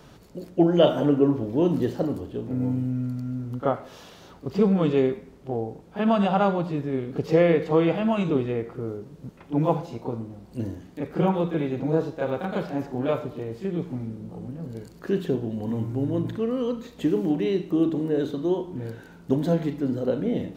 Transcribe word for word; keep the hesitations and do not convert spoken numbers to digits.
올라가는 걸 보고 이제 사는 거죠. 음, 그러니까 어떻게 보면 이제 뭐 할머니 할아버지들 그 제 저희 할머니도 이제 그 농가밭이 있거든요. 네. 그런 것들이 이제 농사 짓다가 땅값이 자연스럽게 올라왔을 때 수익을 보는 거군요. 네. 그렇죠. 보면은 음. 보면 그 지금 우리 그 동네에서도 네. 농사를 짓던 사람이